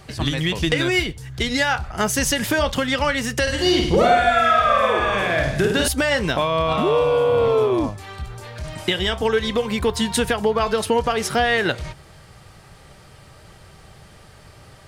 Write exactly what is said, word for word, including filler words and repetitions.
Ligne huit, ligne neuf. Et oui, il y a un cessez-le-feu entre l'Iran et les États-Unis. Ouais. De deux semaines. Oh. Et rien pour le Liban qui continue de se faire bombarder en ce moment par Israël.